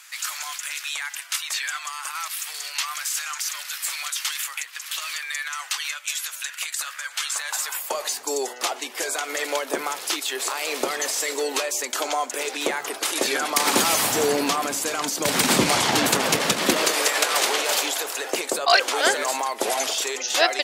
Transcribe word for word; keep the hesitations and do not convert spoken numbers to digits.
Come on, baby, I can teach you. I'm a high fool. Mama said I'm smoking too much reefer. Hit the plug and then I'll re-up. Used to flip kicks up at recess. I said fuck school, probably cause I made more than my teachers. I ain't learned a single lesson. Come on, baby, I can teach you. I'm a high fool. Mama said I'm smoking too much reefer. Hit the plug and then I'll re-up. Used to flip kicks up at recess. On my grown shit.